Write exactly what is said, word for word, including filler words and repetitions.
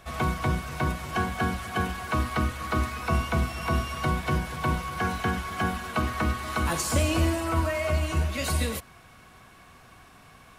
I've seen